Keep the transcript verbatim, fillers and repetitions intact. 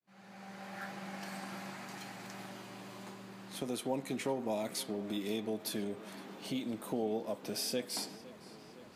So this one control box will be able to heat and cool up to six